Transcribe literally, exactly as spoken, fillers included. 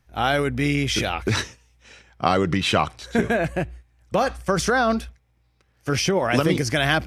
I would be shocked. I would be shocked, too. But first round, for sure, I Let think me, it's going to happen.